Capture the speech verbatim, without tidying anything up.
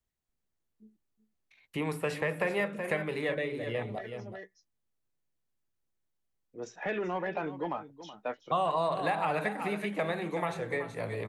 في في مستشفيات تانية مستشفيات تانية بتكمل هي باقي بتكمل هي باقي الأيام بقى. الأيام بقى. بس حلو ان هو بعيد عن الجمعه عشان تعرف تروح. اه اه لا، على فكرة في في كمان الجمعة شغال يعني.